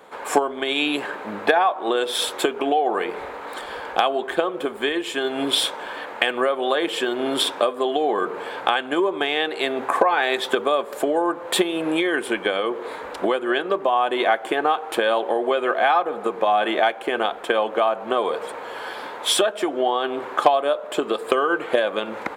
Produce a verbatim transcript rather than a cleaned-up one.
for me doubtless to glory. I will come to visions and revelations of the Lord. I knew a man in Christ above fourteen years ago, whether in the body I cannot tell, or whether out of the body I cannot tell, God knoweth. Such a one caught up to the third heaven,